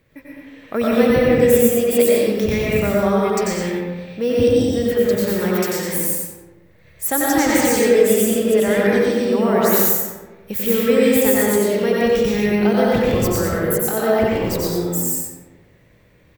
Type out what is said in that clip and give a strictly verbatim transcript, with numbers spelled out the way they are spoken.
Or you might release things that you carry for a longer time, maybe even from different lifetimes. Sometimes you're releasing things that aren't even yours. If you're really sensitive, you might be carrying other people's burdens, other people's wounds.